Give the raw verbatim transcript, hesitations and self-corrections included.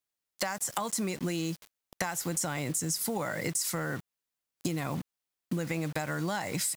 that's ultimately, that's what science is for. It's for, you know, living a better life.